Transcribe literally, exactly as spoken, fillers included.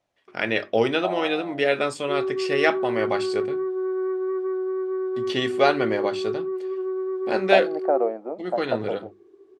Hani, oynadım, oynadım, bir yerden sonra artık şey yapmamaya başladı. Bir keyif vermemeye başladı. Ben de Sen ne kadar oynadın? komik Sen kaç oyunları